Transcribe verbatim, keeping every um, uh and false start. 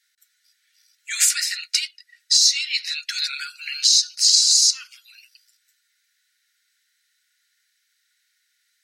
Yufa-tent-id ssirident udmawen-nsent s ṣṣabun.